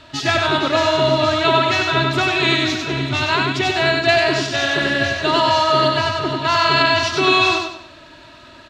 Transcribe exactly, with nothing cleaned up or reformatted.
شبم رویای من تویی، منم که دل دشته دادم مشروع